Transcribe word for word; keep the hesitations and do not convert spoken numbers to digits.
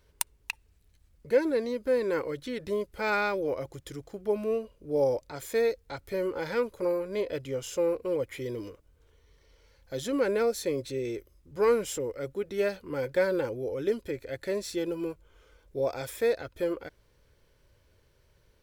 Ghanani bɛn na ɔgye din paa wɔ akuturukubɔ mu wɔ afe apem ahankron ne aduɔson nwɔtwe no mu. Azumah Nelson gye bronso agudeɛ ma Ghana wɔ Olympic akansie no mu wɔ afe apem